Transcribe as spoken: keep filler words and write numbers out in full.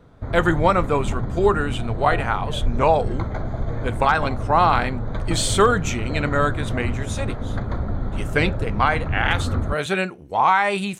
Every one of those reporters in the White House know that violent crime is surging in America's major cities. Do you think they might ask the president why he